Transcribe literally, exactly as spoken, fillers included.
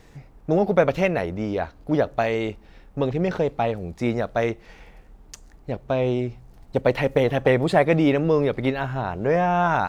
มึงว่ากูไปประเทศไหนดีอ่ะกูอยากไปเมืองที่ไม่เคยไปของจีนอยากไปอยากไปอยากไปไทเปไทเปผู้ชายก็ดีนะมึงอยากไปกินอาหารด้วยอ่ะ